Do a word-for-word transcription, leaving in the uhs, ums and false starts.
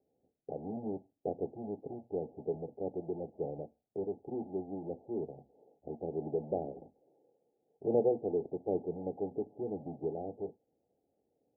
panini, patatine fresche al supermercato della zona per offrirle giù la sera, ai tavoli del bar. Una volta lo aspettai con una confezione di gelato